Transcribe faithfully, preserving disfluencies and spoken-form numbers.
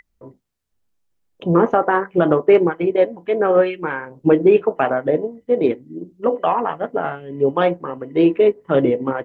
nói sao ta, lần đầu tiên mà đi đến một cái nơi mà mình đi không phải là đến cái điểm lúc đó là rất là nhiều mây, mà mình đi cái thời điểm mà